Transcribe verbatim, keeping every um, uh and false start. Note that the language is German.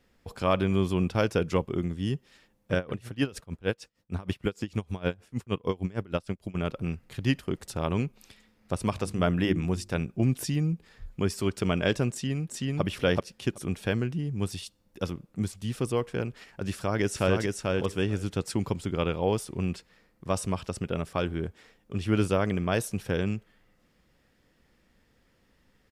auch gerade nur so einen Teilzeitjob irgendwie äh, und ich verliere das komplett, dann habe ich plötzlich nochmal fünfhundert Euro mehr Belastung pro Monat an Kreditrückzahlung. Was macht das mit meinem Leben? Muss ich dann umziehen? Muss ich zurück zu meinen Eltern ziehen? ziehen? Habe ich vielleicht Kids und Family? Muss ich, also müssen die versorgt werden? Also die Frage ist halt, Frage ist halt aus welcher Situation kommst du gerade raus und was macht das mit deiner Fallhöhe? Und ich würde sagen, in den meisten Fällen